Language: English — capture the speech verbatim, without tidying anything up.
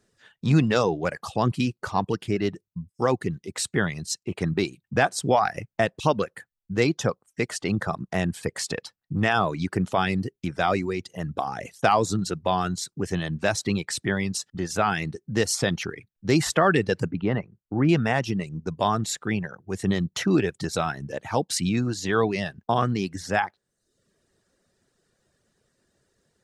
You know what a clunky, complicated, broken experience it can be. That's why at Public, they took fixed income and fixed it. Now you can find, evaluate, and buy thousands of bonds with an investing experience designed this century. They started at the beginning, reimagining the bond screener with an intuitive design that helps you zero in on the exact